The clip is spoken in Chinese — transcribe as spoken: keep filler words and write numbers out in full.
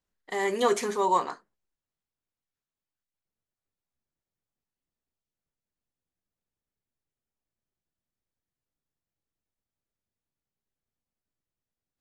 呃，你有听说过吗？